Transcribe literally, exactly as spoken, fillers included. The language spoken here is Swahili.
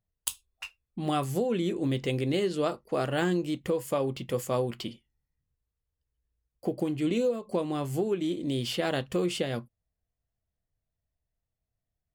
Mwavuli umetengenezwa kwa rangi tofauti tofauti. Kukunjuliwa kwa mwavuli ni ishara tosha ya